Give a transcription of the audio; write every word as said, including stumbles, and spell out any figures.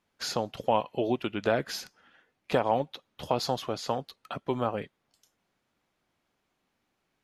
cent trois route de Dax, quarante, trois cent soixante à Pomarez